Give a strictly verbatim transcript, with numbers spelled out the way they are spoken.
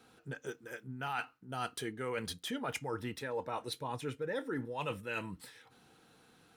not not to go into too much more detail about the sponsors, but every one of them